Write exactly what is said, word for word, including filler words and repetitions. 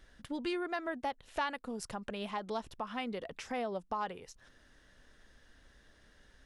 It will be remembered that Fanico's company had left behind it a trail of bodies.